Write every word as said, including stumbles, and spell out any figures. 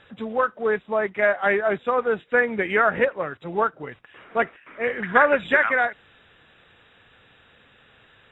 to work with, like, uh, I, I saw this thing that you're Hitler to work with. Like, uh, Brothers Jack and I...